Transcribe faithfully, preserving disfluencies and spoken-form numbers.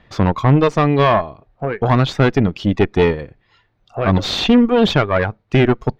その神田さんがはい。お話しされてるのを聞いてて、はあい。の、新聞社がやっているポッ